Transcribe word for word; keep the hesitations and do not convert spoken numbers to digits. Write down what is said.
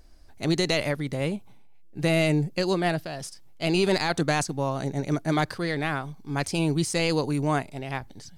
and we did that every day, then it will manifest. And even after basketball and in, in my career now, my team, we say what we want and it happens.